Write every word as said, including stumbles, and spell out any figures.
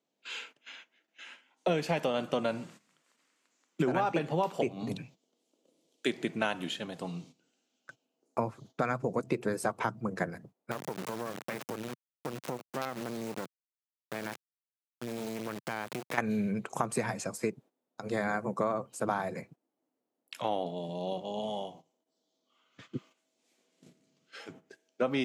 เออใช่ตอนนั้นตอนนั้นหรือว่าเป็นเพราะว่าผมติดติดนานอยู่ใช่ไหมตรงเอาตอนนั้นผมก็ติดไปสักพักเหมือนกันนะแล้วผมก็ว่าไปคนคนพบว่ามันมีแบบอะไรนะมีมนตราที่กันความเสียหายศักดิ์สิทธิ์หลังจากนั้นผมก็สบายเลยอ๋อแล้วมี